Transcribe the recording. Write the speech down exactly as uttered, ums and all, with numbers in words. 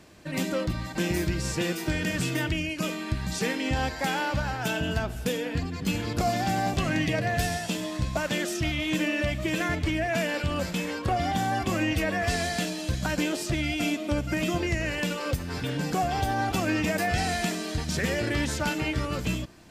Me dice, tú eres mi amigo, se me acaba la fe. ¿Cómo le haré para decirle que la quiero? ¿Cómo le haré? Adiosito, tengo miedo. ¿Cómo le haré? Ser amigo.